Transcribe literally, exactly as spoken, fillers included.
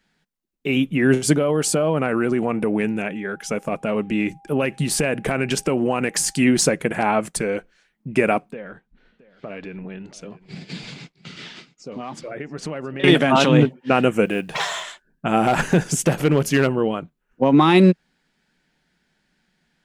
eight years ago or so, and I really wanted to win that year because I thought that would be, like you said, kind of just the one excuse I could have to get up there, but I didn't win. So, so, well, so I so I remained eventually none of it. Uh, Stefan, what's your number one? Well, mine